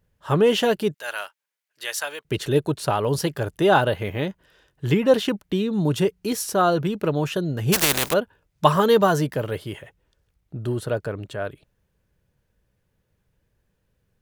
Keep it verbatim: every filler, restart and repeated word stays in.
हमेशा की तरह, जैसा वे पिछले कुछ सालों से करते आ रहे हैं, लीडरशिप टीम मुझे इस साल भी प्रमोशन नहीं देने पर बहानेबाज़ी कर रही है। दूसरा कर्मचारी